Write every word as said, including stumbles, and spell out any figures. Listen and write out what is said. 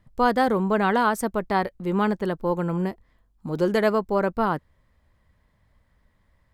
அப்பா தான் ரொம்ப நாளா ஆசைப்பட்டார் விமானத்துல போகணும்னு, முதல் தடவ போறப்ப